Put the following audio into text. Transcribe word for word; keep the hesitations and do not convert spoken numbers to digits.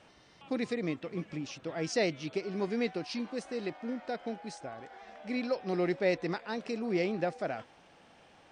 con riferimento implicito ai seggi che il Movimento cinque Stelle punta a conquistare. Grillo non lo ripete, ma anche lui è indaffarata.